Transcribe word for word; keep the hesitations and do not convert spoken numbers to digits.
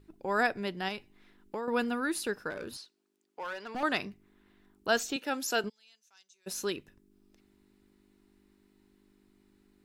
or at midnight, or when the rooster crows, or in the morning, lest he come suddenly and find you asleep.